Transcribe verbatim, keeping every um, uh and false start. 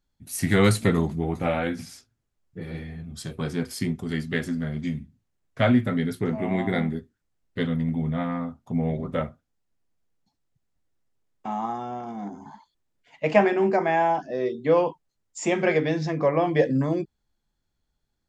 Sí que es, pero Bogotá es, eh, no sé, puede ser cinco o seis veces Medellín. Cali también es, por ejemplo, muy Oh, grande, pero ninguna como Bogotá. ah. Es que a mí nunca me ha... eh, yo siempre que pienso en Colombia, nunca